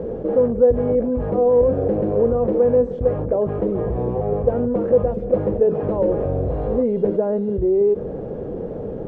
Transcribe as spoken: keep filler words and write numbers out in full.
unser Leben aus. Und auch wenn es schlecht aussieht, dann mache das Beste draus. Liebe dein Leben.